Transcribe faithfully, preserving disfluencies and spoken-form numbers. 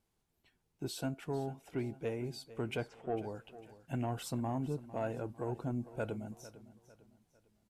The central three bays project forward, and are surmounted by a broken pediment.